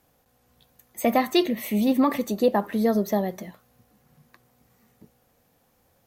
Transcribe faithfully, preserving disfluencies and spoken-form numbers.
Cet article fut vivement critiqué par plusieurs observateurs.